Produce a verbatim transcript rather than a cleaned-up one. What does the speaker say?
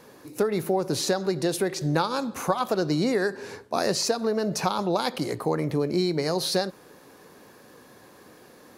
thirty-fourth Assembly District's Nonprofit of the Year by Assemblyman Tom Lackey, according to an email sent